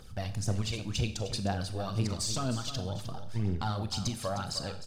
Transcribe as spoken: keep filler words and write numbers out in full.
bank and stuff, which he, which he talks about as well. He's got so much to offer, mm. uh, which he did for us. So